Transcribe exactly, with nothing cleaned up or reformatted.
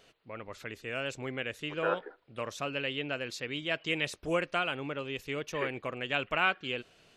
Bueno, pues felicidades, muy merecido. Dorsal de leyenda del Sevilla. Tienes puerta, la número dieciocho sí. en Cornellà al Prat, y el